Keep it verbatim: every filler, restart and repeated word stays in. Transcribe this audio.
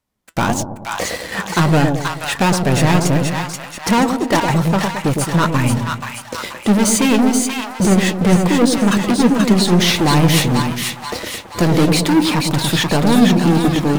Spaß. Aber Spaß beiseite, tauche da einfach jetzt mal ein. Du wirst sehen, der, der Kurs macht immer wieder so Schleifen. Dann denkst du, ich habe das verstanden, irgendwo